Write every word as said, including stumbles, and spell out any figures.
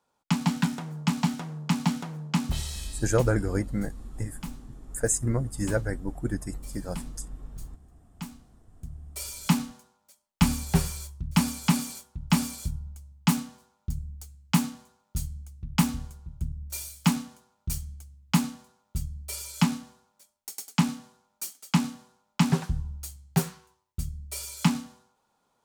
Ce genre d'algorithme est facilement utilisable avec beaucoup de techniques graphiques.